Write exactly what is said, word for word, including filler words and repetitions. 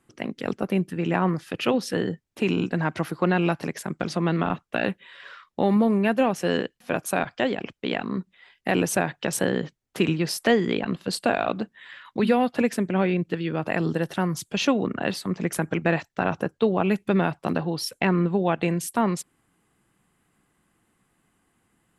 enkelt. Att inte vilja anförtro sig till den här professionella till exempel som en möter. Och många drar sig för att söka hjälp igen. Eller söka sig till just dig igen för stöd. Och jag till exempel har ju intervjuat äldre transpersoner som till exempel berättar att ett dåligt bemötande hos en vårdinstans